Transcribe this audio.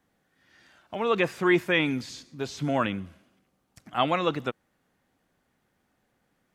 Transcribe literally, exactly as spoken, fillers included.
I want to look at three things this morning. I want to look at the